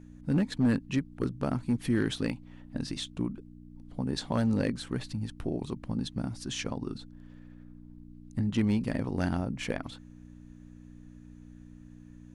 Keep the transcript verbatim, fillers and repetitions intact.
The next minute Jip was barking furiously as he stood upon his hind legs, resting his paws upon his master's shoulders, and Jimmy gave a loud shout.